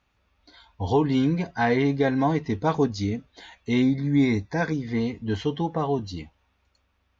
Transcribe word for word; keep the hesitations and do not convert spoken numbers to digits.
Rowling a également été parodiée et il lui est arrivé de s'auto-parodier.